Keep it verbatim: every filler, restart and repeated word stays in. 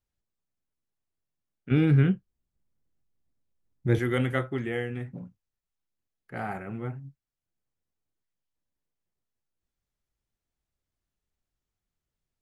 Uhum. Vai jogando com a colher, né? Caramba.